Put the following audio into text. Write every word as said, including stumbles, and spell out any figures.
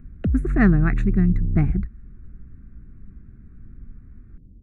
Was the fellow actually going to bed?